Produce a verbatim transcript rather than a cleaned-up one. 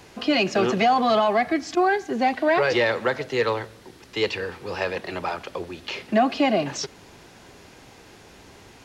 No kidding. So mm-hmm. it's available at all record stores? Is that correct? Right. Yeah, Record Theater, theater will have it in about a week. No kidding. Yes.